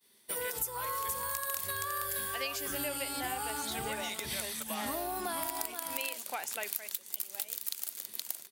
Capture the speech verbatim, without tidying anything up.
I think she's a little bit nervous to do it because um, for me it's quite a slow process anyway.